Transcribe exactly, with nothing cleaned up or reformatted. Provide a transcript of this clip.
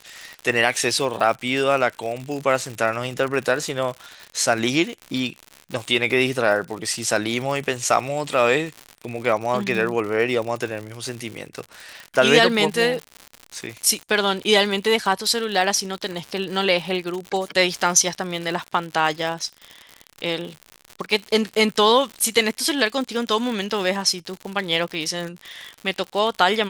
tener acceso rápido a la compu para sentarnos a interpretar, sino salir y nos tiene que distraer, porque si salimos y pensamos otra vez, como que vamos a querer Ujú. volver y vamos a tener el mismo sentimiento. Tal vez no podemos... Idealmente, Sí. sí, perdón, idealmente dejas tu celular así no tenés que, no lees el grupo, te distancias también de las pantallas, el, porque en, en todo, si tenés tu celular contigo en todo momento ves así tus compañeros que dicen, me tocó tal llamada.